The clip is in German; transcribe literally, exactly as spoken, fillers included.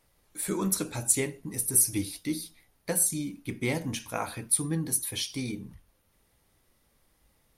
Für unsere Patienten ist es wichtig, dass sie Gebärdensprache zumindest verstehen.